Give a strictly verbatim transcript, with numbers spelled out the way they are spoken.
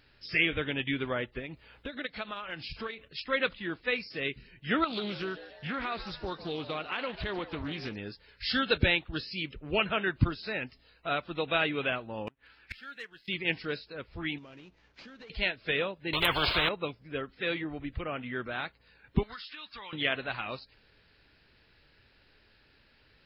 say they're going to do the right thing. They're going to come out and straight straight up to your face say, you're a loser, your house is foreclosed on, I don't care what the reason is. Sure, the bank received one hundred percent uh, for the value of that loan. Sure, they receive interest, uh, free money. Sure, they can't fail. They never fail. The, their failure will be put onto your back. But we're still throwing you out of the house.